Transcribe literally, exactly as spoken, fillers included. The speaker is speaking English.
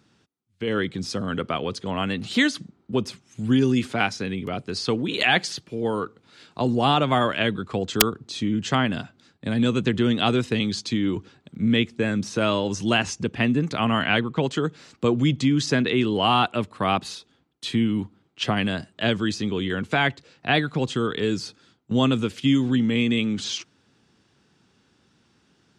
very concerned about what's going on. And here's what's really fascinating about this. So we export a lot of our agriculture to China. And I know that they're doing other things to make themselves less dependent on our agriculture, but we do send a lot of crops to China every single year. In fact, agriculture is one of the few remaining